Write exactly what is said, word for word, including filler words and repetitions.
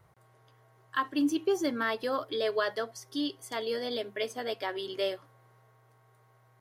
A principios de mayo, Lewandowski salió de la empresa de cabildeo.